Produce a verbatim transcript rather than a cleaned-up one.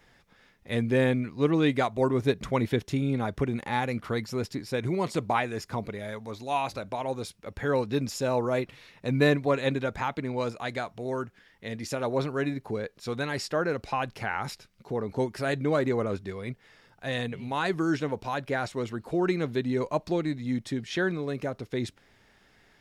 And then literally got bored with it in twenty fifteen. I put an ad in Craigslist that said, who wants to buy this company? I was lost. I bought all this apparel. It didn't sell right. And then what ended up happening was I got bored and decided I wasn't ready to quit. So then I started a podcast, quote unquote, because I had no idea what I was doing. And my version of a podcast was recording a video, uploading to YouTube, sharing the link out to Facebook.